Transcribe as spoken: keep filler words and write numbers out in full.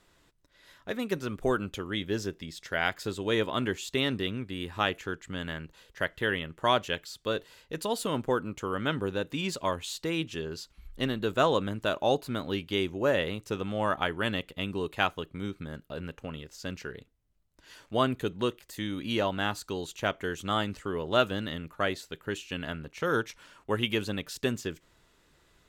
I think it's important to revisit these tracts as a way of understanding the High Churchman and Tractarian projects, but it's also important to remember that these are stages in a development that ultimately gave way to the more Irenic Anglo-Catholic movement in the twentieth century. One could look to E L Maskell's chapters nine through eleven in Christ, the Christian, and the Church, where he gives an extensive